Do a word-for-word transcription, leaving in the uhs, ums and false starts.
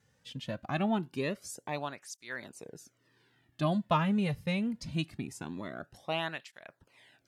relationship. I don't want gifts. I want experiences. Don't buy me a thing. Take me somewhere. Plan a trip.